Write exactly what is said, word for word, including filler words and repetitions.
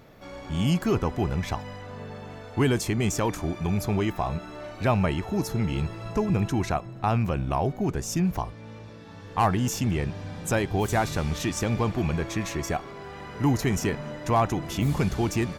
一个都不能少。为了全面消除农村危房，让每户村民都能住上安稳牢固的新房，二零一七年，在国家省市相关部门的支持下，鹿劝县抓住贫困脱艰、